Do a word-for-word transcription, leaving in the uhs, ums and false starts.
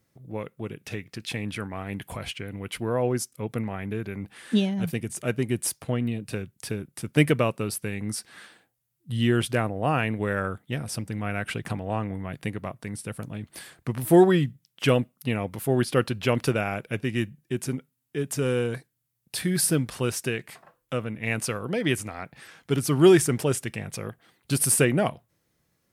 what would it take to change your mind question, which we're always open-minded. And yeah. I think it's, I think it's poignant to, to, to think about those things years down the line where, yeah, something might actually come along. We might think about things differently. But before we jump, you know, before we start to jump to that, I think it, it's an, it's a too simplistic of an answer, or maybe it's not, but it's a really simplistic answer just to say no.